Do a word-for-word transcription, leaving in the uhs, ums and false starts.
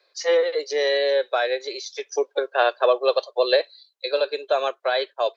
হচ্ছে এই যে বাইরের যে স্ট্রিট ফুড খাবারগুলোর কথা বললে, এগুলো কিন্তু আমার প্রায় খাওয়া